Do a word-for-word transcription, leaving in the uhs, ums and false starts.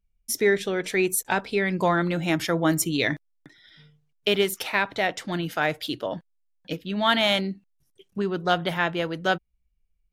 spiritual retreats up here in Gorham, New Hampshire once a year. It is capped at twenty-five people. If you want in, we would love to have you. We'd love